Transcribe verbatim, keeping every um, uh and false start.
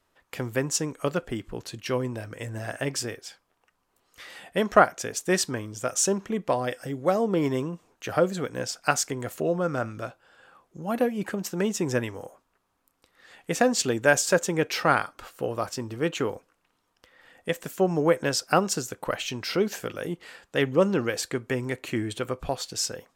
convincing other people to join them in their exit. In practice, this means that simply by a well-meaning Jehovah's Witness asking a former member, "Why don't you come to the meetings anymore?" Essentially, they're setting a trap for that individual. If the former witness answers the question truthfully, they run the risk of being accused of apostasy.